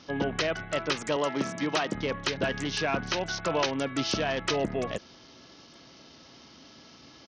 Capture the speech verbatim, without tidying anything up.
Лукэп — это с головы сбивать кепки. В отличие от отцовского, он обещает опу.